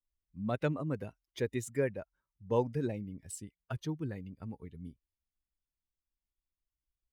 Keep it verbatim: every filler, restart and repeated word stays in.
ꯃꯇꯝ ꯑꯃꯗ ꯆꯠꯇꯤꯁꯒꯔꯗ ꯕꯧꯙ ꯂꯥꯏꯅꯤꯡ ꯑꯁꯤ ꯑꯆꯧꯕ ꯂꯥꯏꯅꯤꯡ ꯑꯃ ꯑꯣꯏꯔꯝꯃꯤ꯫